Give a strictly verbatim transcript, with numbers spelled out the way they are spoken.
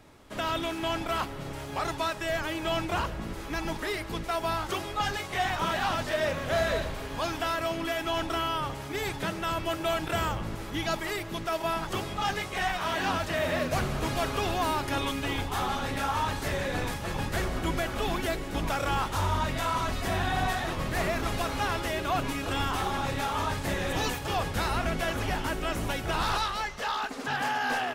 तालुन्नोंड्रा बर्बादे आइनोंड्रा नन्नु पीकुत्तवा चुम्बलिके आया जेरे मल्दारों लेनोंड्रा नी कन्ना मोंडोंड्रा ಈಗ ಬೀಕುತ್ತವ ಚುಂಬಲಿಕೆ ಆಯಾಜೆ ಒಟ್ಟು ಕೊಟ್ಟು ಆಕಲುಂದಿ ಆಯಾಜೆ ಬೆಟ್ಟು ಬೆಟ್ಟು ఎక్కుతర ఆయాజే పేరు పతాలేనో నిరా ఆయాజే చూసుకో కారడస్ಗೆ అడ్రస్ అయితా